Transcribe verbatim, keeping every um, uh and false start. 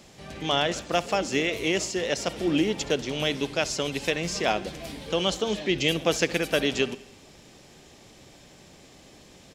Mas para fazer esse, essa política de uma educação diferenciada. Então nós estamos pedindo para a Secretaria de Educação